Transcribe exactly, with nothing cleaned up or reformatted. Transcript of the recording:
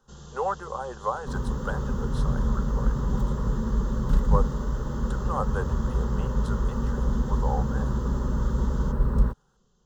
Nor do I advise its abandonment, sire, replied Wolfsbane. But do not let it be a means of injury with all men.